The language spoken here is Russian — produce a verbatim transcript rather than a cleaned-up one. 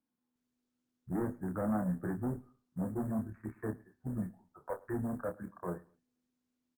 Если за нами придут, мы будем защищать республику до последней капли крови.